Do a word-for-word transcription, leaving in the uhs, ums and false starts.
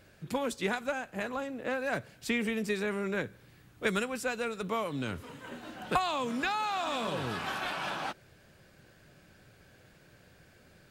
Post, do you have that headline? Uh, yeah. Serious readings everyone now. Wait a minute, what's that down at the bottom now? Oh, no!